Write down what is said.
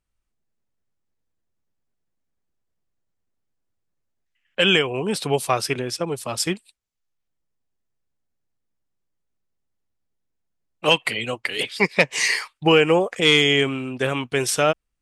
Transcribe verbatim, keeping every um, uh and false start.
El león estuvo fácil esa, muy fácil. Ok, ok. Bueno, em, déjame pensar.